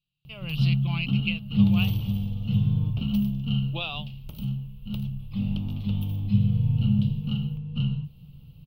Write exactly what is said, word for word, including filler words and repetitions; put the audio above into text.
Or is it going to get in the way? Well...